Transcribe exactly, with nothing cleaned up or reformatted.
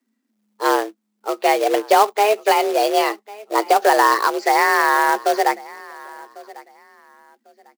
À, ok, vậy mình chốt cái plan vậy nha. Là chốt là là ông sẽ tôi sẽ đặt